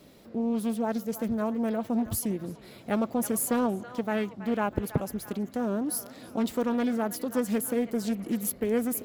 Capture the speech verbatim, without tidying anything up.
os usuários desse terminal da melhor forma possível. É uma concessão que vai durar pelos próximos trinta anos, onde foram analisadas todas as receitas e despesas